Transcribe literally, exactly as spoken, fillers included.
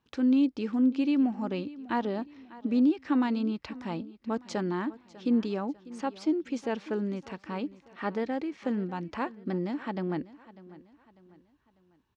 सावथुननि दिहुनगिरि महरै आरो बिनि खामानिनि थाखाय बच्चनआ हिन्दीआव साबसिन फीचार फिल्मनि थाखाय हादोरारि फिल्म बान्था मोननो हादोंमोन।